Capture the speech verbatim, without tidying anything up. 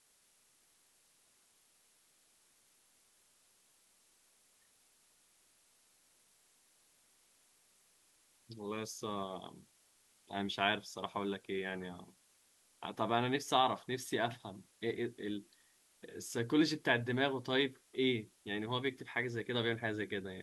والله لسه انا مش عارف الصراحه اقول لك ايه يعني. طب انا نفسي اعرف، نفسي افهم ايه إيه ال- السيكولوجي بتاع الدماغ. طيب ايه يعني هو بيكتب حاجه زي كده، بيعمل حاجه زي كده يعني؟